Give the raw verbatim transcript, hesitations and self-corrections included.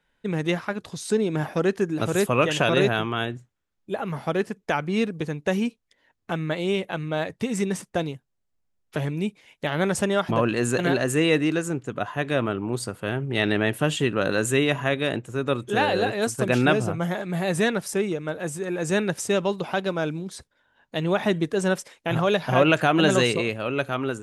ما هي دي حاجة تخصني، ما هي حرية ما الحرية تتفرجش يعني عليها يا حرية. عم عادي. لا، ما حرية التعبير بتنتهي اما ايه، اما تأذي الناس التانية. فاهمني؟ يعني انا ثانية ما هو واحدة. الأز... انا الأذية دي لازم تبقى حاجة ملموسة، فاهم؟ يعني ما ينفعش يبقى الأذية حاجة انت تقدر ت... لا لا يا اسطى، مش لازم. تتجنبها. ما هي ما هي اذية نفسية. ما الأز... الاذية النفسية برضه حاجة ملموسة. يعني واحد بيتأذى نفسي، يعني ه- هقول لك هقول حاجة. لك عاملة انا لو زي ص... ايه، هقول لك عاملة